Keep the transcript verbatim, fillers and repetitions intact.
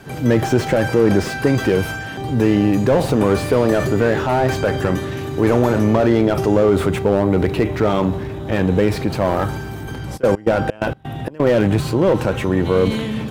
makes this track really distinctive. The dulcimer is filling up the very high spectrum. We don't want it muddying up the lows, which belong to the kick drum and the bass guitar. So we got that, and then we added just a little touch of reverb.